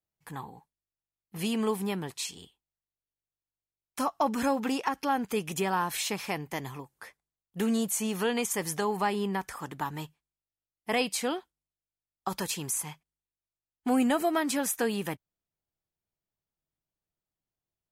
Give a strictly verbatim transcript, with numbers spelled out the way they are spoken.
Knou. Výmluvně mlčí. To obhroublý Atlantik dělá všechen ten hluk. Dunící vlny se vzdouvají nad chodbami. Rachel? Otočím se. Můj novomanžel stojí ve